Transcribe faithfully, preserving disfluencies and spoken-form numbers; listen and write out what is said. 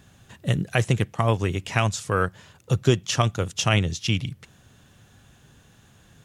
And I think it probably accounts for a good chunk of China's G D P.